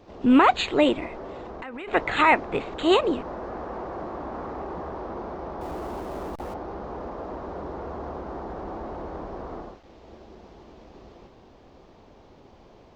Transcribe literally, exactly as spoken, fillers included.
Much later, a river carved this canyon.